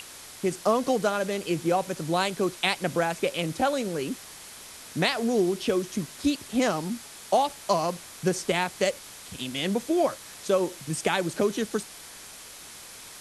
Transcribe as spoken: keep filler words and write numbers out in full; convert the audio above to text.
His uncle Donovan is the offensive line coach at Nebraska, and tellingly, Matt Rhule chose to keep him off of the staff that came in before. So this guy was coaching for